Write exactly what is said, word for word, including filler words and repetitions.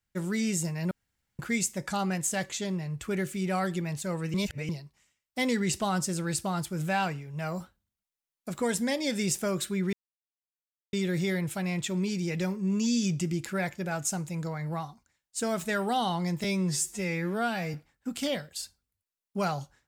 reason and increase the comment section and Twitter feed arguments over the opinion. Any response is a response with value, no? Of course, many of these folks we read or hear in financial media don't need to be correct about something going wrong. So if they're wrong and things stay right, who cares? Well,